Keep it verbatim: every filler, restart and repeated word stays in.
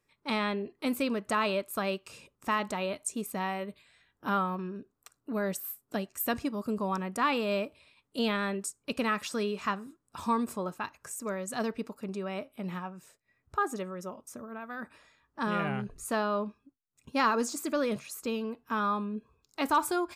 And and same with diets, like fad diets, he said, um, where like some people can go on a diet and it can actually have harmful effects, whereas other people can do it and have positive results or whatever. Um, yeah. So yeah, it was just really interesting. Um, it's also,